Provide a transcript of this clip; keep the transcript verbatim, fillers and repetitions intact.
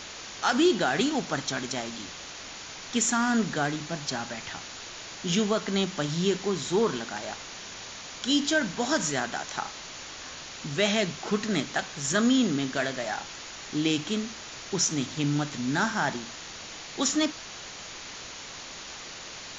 अभी गाड़ी ऊपर चढ़ जाएगी। किसान गाड़ी पर जा बैठा। युवक ने पहिए को जोर लगाया। कीचड़ बहुत ज्यादा था। वह घुटने तक जमीन में गड़ गया, लेकिन उसने हिम्मत न हारी। उसने